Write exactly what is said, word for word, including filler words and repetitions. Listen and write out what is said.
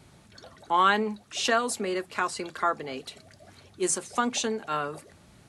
on shells made of calcium carbonate is a function of